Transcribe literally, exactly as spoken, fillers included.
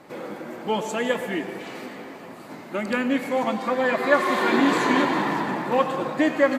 Bon, ça y a fait. Donc il y a un effort, un travail à faire, Stéphanie, sur votre détermination.